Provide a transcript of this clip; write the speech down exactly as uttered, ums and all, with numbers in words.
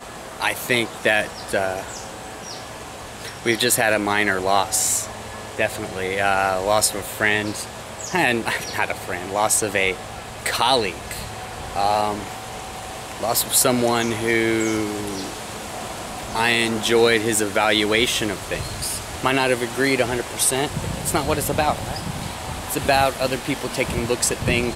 I think that uh, we've just had a minor loss, definitely. Uh, loss of a friend, and not a friend, loss of a colleague. Um, loss of someone who I enjoyed his evaluation of things. Might not have agreed one hundred percent. It's not what it's about, right? It's about other people taking looks at things